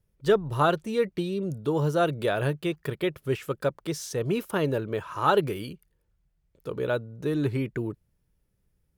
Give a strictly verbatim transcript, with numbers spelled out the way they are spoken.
जब भारतीय टीम दो हजार ग्यारह के क्रिकेट विश्व कप के सेमीफ़ाइनल में हार गई तो मेरा दिल ही टूट